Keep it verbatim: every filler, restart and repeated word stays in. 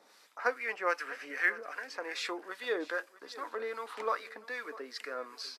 I hope you enjoyed the review. I know it's only a short review, but there's not really an awful lot you can do with these guns.